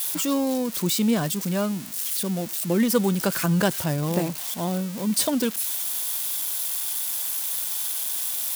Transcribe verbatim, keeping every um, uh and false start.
주 도심이 아주 그냥 저 뭐 멀리서 보니까 강 같아요. 네. 아유, 엄청들